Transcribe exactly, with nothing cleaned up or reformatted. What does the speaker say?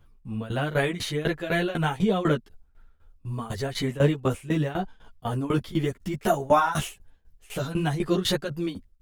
मला ride share करायला नाही आवडत. माझ्या शेजारी बसलेल्या अनोळखी व्यक्तीचा वास सहन नाही करू शकत मी.